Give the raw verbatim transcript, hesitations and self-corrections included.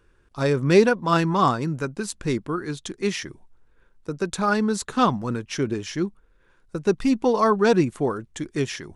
I have made up my mind that this paper is to issue, that the time has come when it should issue, that the people are ready for it to issue.